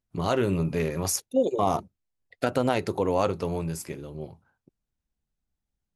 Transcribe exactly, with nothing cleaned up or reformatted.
まあ、あるので、まあ、そこはまあ仕方ないところはあると思うんですけれども、